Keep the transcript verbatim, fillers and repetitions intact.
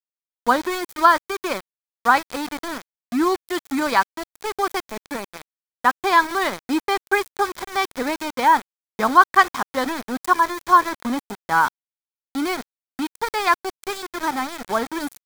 월드앤스와 씨비에스, 라이트에이드는 뉴욕주 주요 약국 세 곳의 대표에게 약해약물 리페프리스톤 판매 계획에 대한 명확한 답변을 요청하는 서한을 보냈습니다. 이는 이 최대 약국 체인 중 하나인 월드앤스